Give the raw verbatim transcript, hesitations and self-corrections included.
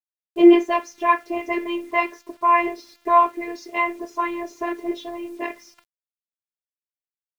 In this abstract hidden text, the science Goku's and the science essentially text.